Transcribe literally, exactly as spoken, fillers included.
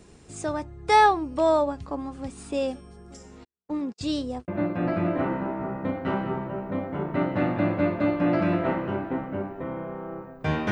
pessoa tão boa como você. Um dia...